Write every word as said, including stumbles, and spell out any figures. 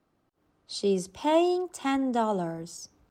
She's paying ten dollars.